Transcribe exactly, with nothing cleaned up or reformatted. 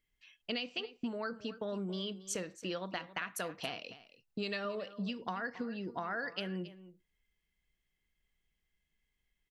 And I think more people need to feel that that's okay. You know, you are who you are, and